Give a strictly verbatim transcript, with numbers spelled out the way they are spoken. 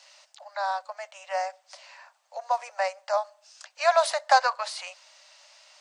una, come dire, un movimento. Io l'ho settato così.